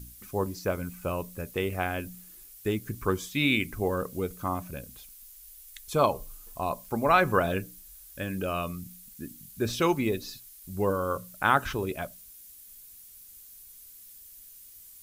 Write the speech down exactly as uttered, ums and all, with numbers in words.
forty-seven felt that they had, they could proceed toward with confidence. So, uh, from what I've read, and um, the, the Soviets were actually at